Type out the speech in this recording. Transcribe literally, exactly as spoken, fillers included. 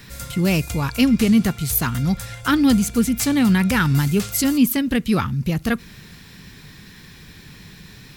più equa e un pianeta più sano, hanno a disposizione una gamma di opzioni sempre più ampia, tra